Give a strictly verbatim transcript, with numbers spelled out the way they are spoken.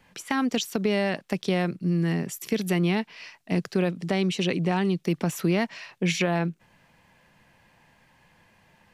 Pisałam też sobie takie stwierdzenie, które wydaje mi się, że idealnie tutaj pasuje, że